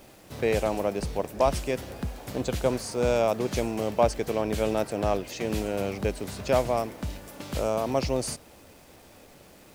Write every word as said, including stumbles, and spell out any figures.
Pe ramura de sport basket încercăm să aducem basketul la un nivel național și în județul Suceava. Am ajuns